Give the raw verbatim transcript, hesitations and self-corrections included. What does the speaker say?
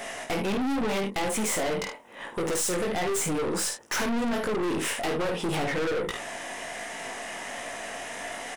And in he went, as he said, with the servant at his heels, trembling like a leaf at what he had heard.